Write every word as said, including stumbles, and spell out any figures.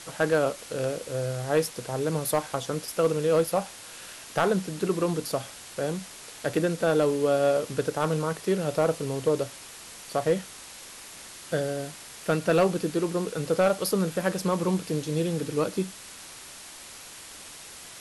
حاجة عايز تتعلمها صح عشان تستخدم ال إيه آي صح، اتعلم تديله برومبت صح، فاهم؟ اكيد انت لو بتتعامل معاه كتير هتعرف الموضوع ده، صحيح؟ فانت لو بتديله برومبت، انت تعرف اصلا ان في حاجة اسمها برومبت انجينيرنج دلوقتي؟